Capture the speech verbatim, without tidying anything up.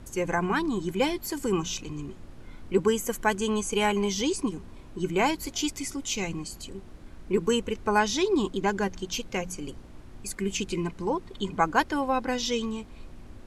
в романе являются вымышленными. Любые совпадения с реальной жизнью являются чистой случайностью. Любые предположения и догадки читателей – исключительно плод их богатого воображения